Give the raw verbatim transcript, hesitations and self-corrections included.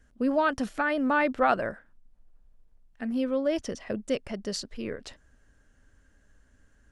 We want to find my brother." And he related how Dick had disappeared.